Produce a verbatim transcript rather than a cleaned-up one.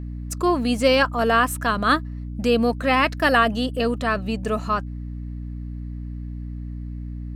को विजय अलास्कामा डेमोक्र्याटका लागि एउटा विद्रोह